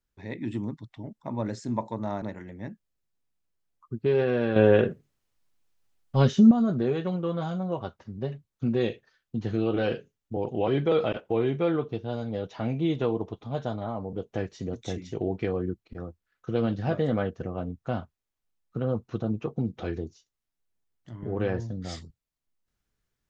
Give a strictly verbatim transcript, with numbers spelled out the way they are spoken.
해? 요즘은 보통 한번 레슨 받거나 이러려면. 그게 한 십만 원 내외 정도는 하는 것 같은데, 근데 이제 그거를 뭐 월별, 아, 월별로 계산하는 게 아니라 장기적으로 보통 하잖아. 뭐 몇 달치, 몇 그치. 달치, 오 개월, 육 개월. 그러면 이제 할인이 맞아. 많이 들어가니까, 그러면 부담이 조금 덜 되지. 오래 할 어, 생각은.